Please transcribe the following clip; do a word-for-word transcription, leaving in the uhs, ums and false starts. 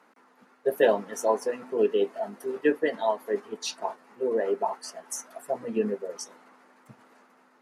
The film is also included on two different Alfred Hitchcock Blu-ray box sets from Universal.